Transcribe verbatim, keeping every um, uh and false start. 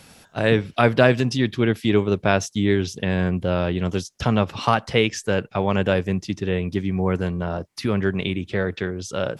I've I've dived into your Twitter feed over the past years, and uh, you know, there's a ton of hot takes that I want to dive into today and give you more than uh, two hundred eighty characters uh,